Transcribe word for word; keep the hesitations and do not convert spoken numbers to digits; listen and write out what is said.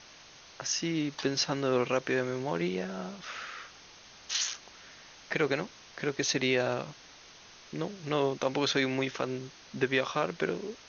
Así pensando rápido de memoria, creo que no. Creo que sería... No, no, tampoco soy muy fan de viajar, pero